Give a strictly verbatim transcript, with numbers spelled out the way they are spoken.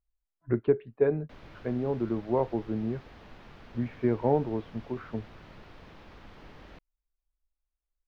Le capitaine, craignant de le voir revenir, lui fait rendre son cochon.